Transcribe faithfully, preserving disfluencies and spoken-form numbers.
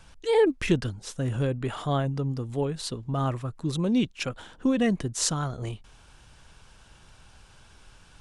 "Impudence!" they heard behind them the voice of Marfa Kuzminicha, who had entered silently.